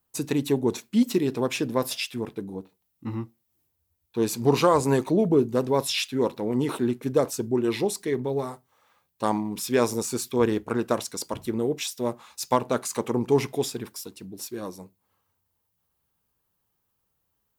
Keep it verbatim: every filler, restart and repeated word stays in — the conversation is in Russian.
двадцать третий год в Питере – это вообще двадцать четвёртый год. Угу. То есть буржуазные клубы до двадцать четвёртого. У них ликвидация более жесткая была. Там связано с историей пролетарское спортивное общество «Спартак», с которым тоже Косарев, кстати, был связан.